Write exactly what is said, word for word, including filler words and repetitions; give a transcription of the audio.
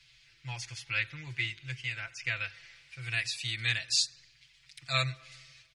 Mark's Gospel open. We'll be looking at that together for the next few minutes. Um,